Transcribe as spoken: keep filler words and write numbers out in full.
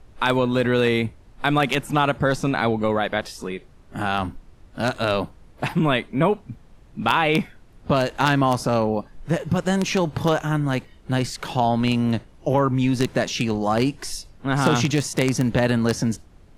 I will literally... I'm like, it's not a person. I will go right back to sleep. Um, uh-oh. I'm like, nope. Bye. But I'm also... Th- but then she'll put on, like, nice calming or music that she likes. Uh-huh. So she just stays in bed and listens